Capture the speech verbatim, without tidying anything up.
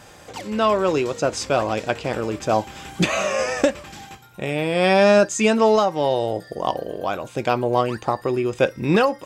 No, really, what's that spell? I, I can't really tell. And it's the end of the level. Oh, I don't think I'm aligned properly with it. Nope,